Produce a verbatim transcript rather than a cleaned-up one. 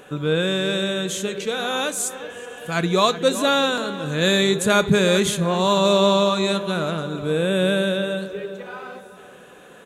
قلب شکست فریاد بزن هی تپش های قلب